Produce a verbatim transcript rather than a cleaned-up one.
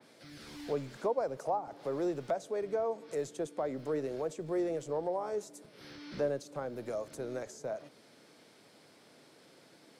Well, you go by the clock, but really the best way to go is just by your breathing. Once your breathing is normalized, then it's time to go to the next set.